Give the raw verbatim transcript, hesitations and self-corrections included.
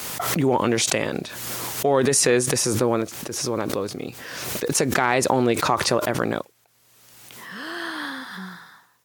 you won't understand. Or this is this is the one that, this is the one that blows me. It's a guys only cocktail Evernote.